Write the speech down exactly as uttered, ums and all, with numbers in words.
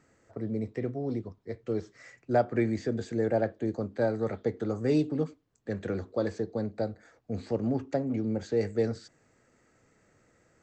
por el Ministerio Público. Esto es la prohibición de celebrar actos y contratos respecto a los vehículos, dentro de los cuales se cuentan un Ford Mustang y un Mercedes-Benz